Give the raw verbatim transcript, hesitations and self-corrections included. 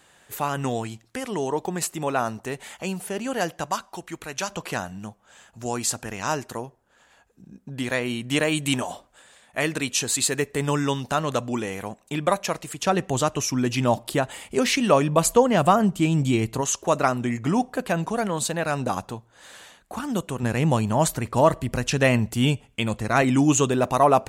fa a noi, per loro come stimolante, è inferiore al tabacco più pregiato che hanno. Vuoi sapere altro? Direi, direi di no. Eldritch si sedette non lontano da Bulero, il braccio artificiale posato sulle ginocchia, e oscillò il bastone avanti e indietro, squadrando il Gluck che ancora non se n'era andato. Quando torneremo ai nostri corpi precedenti, e noterai l'uso della parola